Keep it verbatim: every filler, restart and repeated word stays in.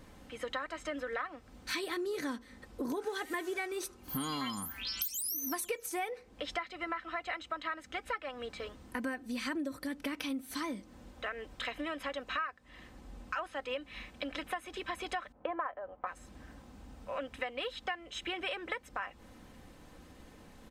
Wieso dauert das denn so lang? Hi, Amira. Robo hat mal wieder nicht... Hm. Was gibt's denn? Ich dachte, wir machen heute ein spontanes Glitzergang-Meeting. Aber wir haben doch gerade gar keinen Fall. Dann treffen wir uns halt im Park. Außerdem, in Glitzer City passiert doch immer irgendwas. Und wenn nicht, dann spielen wir eben Blitzball.